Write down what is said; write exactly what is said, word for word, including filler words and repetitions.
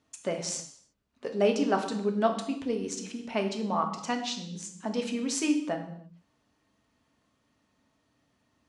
This, that Lady Lufton would not be pleased if he paid you marked attentions, and if you received them.